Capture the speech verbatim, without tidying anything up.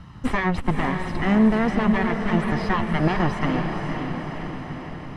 Serves the best, and there's no better place to shop than Leather State.